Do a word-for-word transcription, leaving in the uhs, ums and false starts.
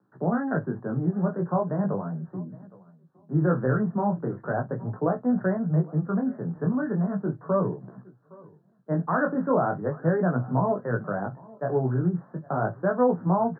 exploring our system using what they call dandelion seeds. These are very small spacecraft that can collect and transmit information, similar to NASA's probes. An artificial object carried on a small aircraft that will release uh, several small